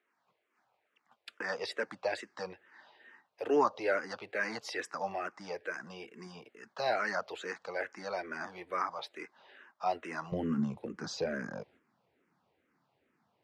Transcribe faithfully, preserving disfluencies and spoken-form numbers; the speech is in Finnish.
ja sitä pitää sitten ruotia ja pitää etsiä sitä omaa tietä, niin, niin tämä ajatus ehkä lähti elämään hyvin vahvasti Antin ja mun niin kuin tässä